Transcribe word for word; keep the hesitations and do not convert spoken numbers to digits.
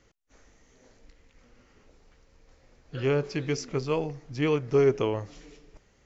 я тебе сказал делать до этого